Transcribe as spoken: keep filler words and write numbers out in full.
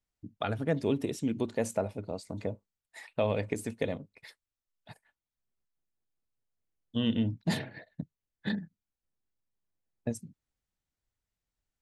على فكره انت قلت اسم البودكاست على فكره اصلا كده، لو ركزت في كلامك. امم.